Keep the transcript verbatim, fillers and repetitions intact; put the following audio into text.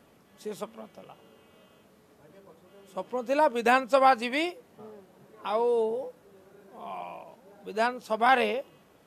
से स्वप्न था स्वप्न थिला विधानसभा जीवी आउ विधानसभा रे